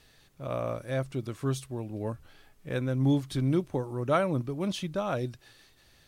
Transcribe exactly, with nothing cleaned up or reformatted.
uh, after the First World War, and then moved to Newport, Rhode Island. But when she died,